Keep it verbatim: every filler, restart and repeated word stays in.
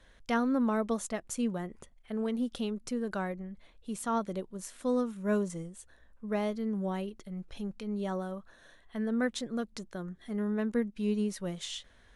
Down the marble steps he went, and when he came to the garden, he saw that it was full of roses, red and white and pink and yellow, and the merchant looked at them and remembered Beauty's wish.